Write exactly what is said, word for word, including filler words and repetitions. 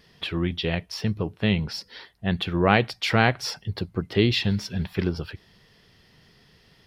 to reject simple things, and to write tracts, interpretations, and philosophy.